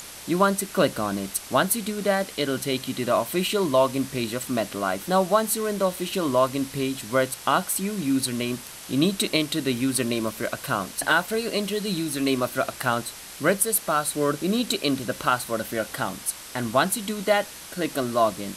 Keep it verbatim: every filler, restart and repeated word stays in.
You want to click on it. Once you do that, it'll take you to the official login page of MetLife. Now once you're in the official login page where it asks you username, you need to enter the username of your account. After you enter the username of your account, where it says password, you need to enter the password of your account. And once you do that, click on login.